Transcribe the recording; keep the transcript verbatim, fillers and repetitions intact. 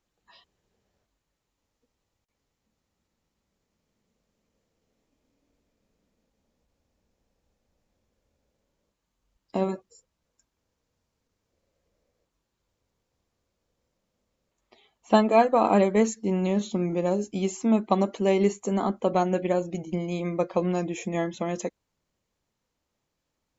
Evet. Sen galiba arabesk dinliyorsun biraz. İyisi mi? Bana playlistini at da ben de biraz bir dinleyeyim. Bakalım ne düşünüyorum sonra.